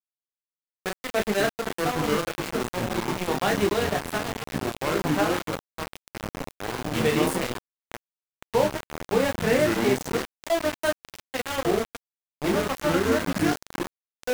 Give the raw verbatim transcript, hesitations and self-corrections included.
Mi mamá llegó de la sala y me dice, ¿cómo voy a creer que eso?